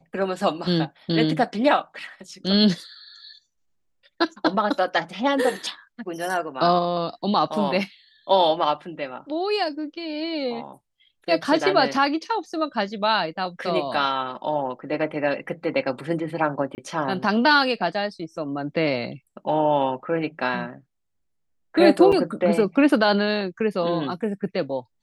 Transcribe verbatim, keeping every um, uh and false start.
그러면서 음, 엄마가 음, 렌트카 빌려! 그래가지고 음. 엄마가 떴다 해안도로 쫙 운전하고 막, 어, 엄마 아픈데. 어, 어, 엄마 아픈데 막, 뭐야, 그게. 어. 야, 그래서 가지 마. 나는, 자기 차 없으면 가지 마, 다음부터. 그니까, 어, 그 내가, 내가, 그때 내가 무슨 짓을 한 거지, 난 참. 당당하게 가자 할 수 있어, 엄마한테. 어, 음. 그러니까. 그래, 그래도 통역, 그- 그래서, 그때, 그래서 나는, 그래서, 아, 음. 그래서 그때 뭐.